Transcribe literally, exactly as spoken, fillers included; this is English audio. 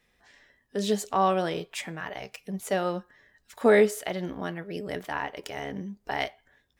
It was just all really traumatic. And so, of course, I didn't want to relive that again. But